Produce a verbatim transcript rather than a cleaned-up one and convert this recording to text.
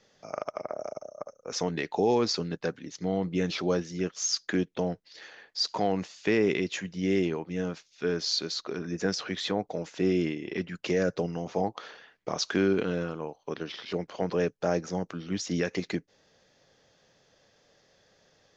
euh, son école, son établissement, bien choisir ce que ton, ce qu'on fait étudier ou bien f- ce- ce que- les instructions qu'on fait éduquer à ton enfant. Parce que, euh, alors, j'en prendrai par exemple, lui, s'il y a quelques